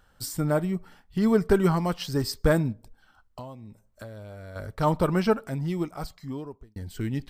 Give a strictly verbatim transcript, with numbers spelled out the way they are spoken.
scenario, he will tell you how much they spend on uh, countermeasure, and he will ask you your opinion. So you need